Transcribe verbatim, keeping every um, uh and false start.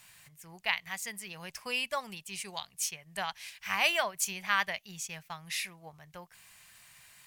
满足感，它甚至也会推动你继续往前的。还有其他的一些方式，我们都